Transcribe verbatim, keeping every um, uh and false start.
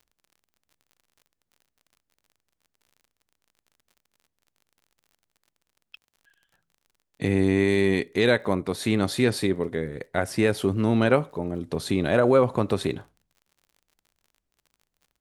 Eh, era con tocino, sí o sí, porque hacía sus números con el tocino. Era huevos con tocino.